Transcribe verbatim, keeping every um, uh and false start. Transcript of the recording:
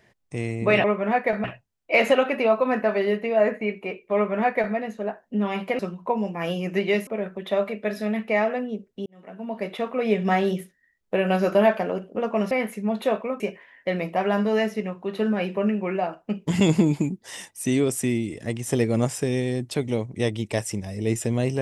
Eh, Bueno, por lo menos acá, en Ve- eso es lo que te iba a comentar, pero yo te iba a decir que por lo menos acá en Venezuela no es que somos como maíz, entonces yo pero he escuchado que hay personas que hablan y, y nombran como que choclo y es maíz, pero nosotros acá lo, lo conocemos, decimos choclo, que él me está hablando de eso y no escucho el maíz por ningún lado. sí, o sí, aquí se le conoce choclo y aquí casi nadie le dice maíz.